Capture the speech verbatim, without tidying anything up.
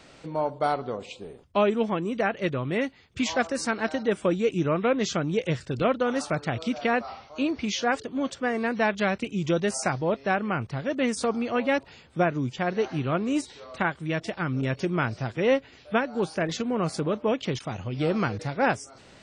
ما برداشته. آقای روحانی در ادامه پیشرفت صنعت دفاعی ایران را نشانی اقتدار دانست و تاکید کرد این پیشرفت مطمئنا در جهت ایجاد ثبات در منطقه به حساب می آید و رویکرد ایران نیز تقویت امنیت منطقه و گسترش مناسبات با کشورهای منطقه است.